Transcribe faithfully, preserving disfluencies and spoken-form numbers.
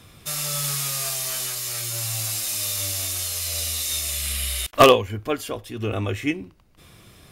Alors, je vais pas le sortir de la machine.